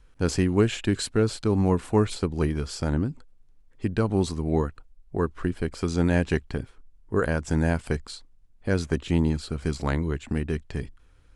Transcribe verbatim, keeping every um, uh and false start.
As he wished to express still more forcibly this sentiment, he doubles the word, or prefixes an adjective, or adds an affix, as the genius of his language may dictate.